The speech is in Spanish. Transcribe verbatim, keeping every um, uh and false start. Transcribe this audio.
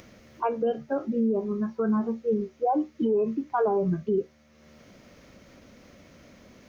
Alberto vivía en una zona residencial idéntica a la de Matías.